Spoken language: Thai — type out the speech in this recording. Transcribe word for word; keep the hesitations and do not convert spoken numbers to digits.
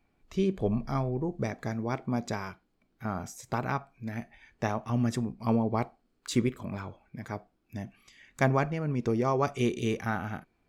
ที่ผมเอารูปแบบการวัดมาจากอ่าสตาร์ทอัพนะฮะแต่เอามาเอามาวัดชีวิตของเรานะครับนะการวัดเนี่ยมันมีตัวย่อว่า เอ เอ อาร์ อาร์